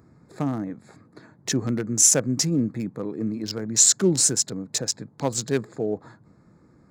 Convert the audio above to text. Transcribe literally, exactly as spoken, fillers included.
Five. two hundred seventeen people in the Israeli school system have tested positive for